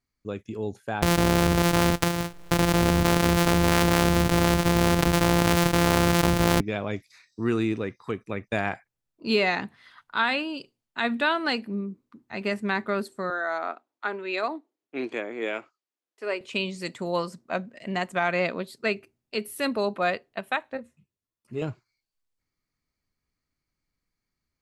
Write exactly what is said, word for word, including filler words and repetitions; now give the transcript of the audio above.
like the old fashioned. Yeah, like really like quick like that. Yeah, I I've done like I guess macros for uh, Unreal. Okay, yeah. To like change the tools, uh, and that's about it. Which like it's simple but effective. Yeah.